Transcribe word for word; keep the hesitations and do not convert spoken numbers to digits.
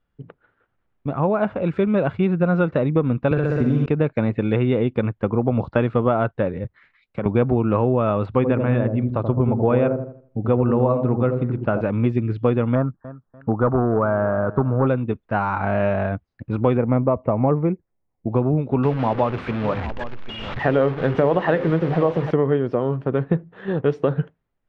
ما هو أخ... الفيلم الأخير ده نزل تقريبا من ثلاث سنين كده، كانت اللي هي إيه، كانت تجربة مختلفة بقى التق- كانوا جابوا اللي هو سبايدر سبايدر مان مان القديم القديم بتاع بتاع توبي توبي ماجواير، ماجواير، وجابوا اللي هو وجابوا اللي أندرو هو اندرو جارفيلد بتاع جارفيلد ذا بتاع أميزنج سبايدر مان، وجابوا آه، توم هولاند بتاع آه، سبايدر مان بقى بتاع مارفل، وجابوهم كلهم مع بعض في فيلم واحد. حلو أوي. انت واضح عليك ان انت بتحب اصلا السوبر هيروز عموما، فده قشطة.